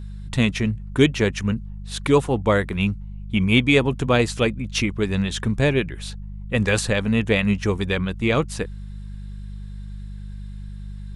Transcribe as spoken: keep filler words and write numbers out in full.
attention, good judgment, skillful bargaining, he may be able to buy slightly cheaper than his competitors, and thus have an advantage over them at the outset.